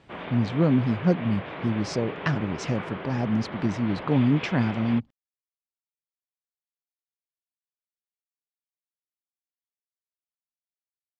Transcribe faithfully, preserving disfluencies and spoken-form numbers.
In his room he hugged me. He was so out of his head for gladness because he was going traveling.